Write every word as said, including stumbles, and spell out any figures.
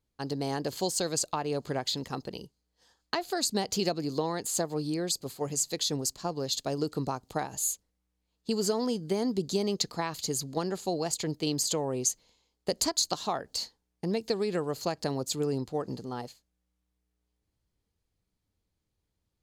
On Demand, a full-service audio production company. I first met T W Lawrence several years before his fiction was published by Luckenbach Press. He was only then beginning to craft his wonderful Western-themed stories that touch the heart and make the reader reflect on what's really important in life.